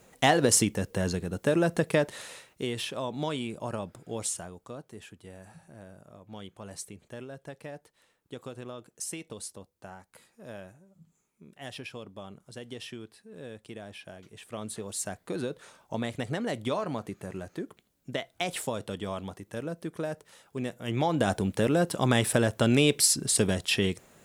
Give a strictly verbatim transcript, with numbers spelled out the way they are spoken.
elveszítette ezeket a területeket, és a mai arab országokat, és ugye a mai palesztin területeket gyakorlatilag szétosztották elsősorban az Egyesült Királyság és Franciaország között, amelyeknek nem lett gyarmati területük, de egyfajta gyarmati területük lett, egy mandátum terület, amely felett a Népszövetség